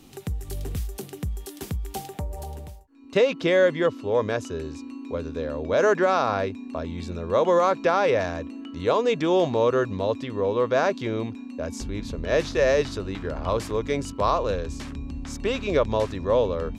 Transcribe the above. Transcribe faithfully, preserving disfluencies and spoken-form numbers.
Take care of your floor messes, whether they are wet or dry, by using the Roborock Dyad, the only dual-motored multi-roller vacuum that sweeps from edge to edge to leave your house looking spotless. Speaking of multi-roller,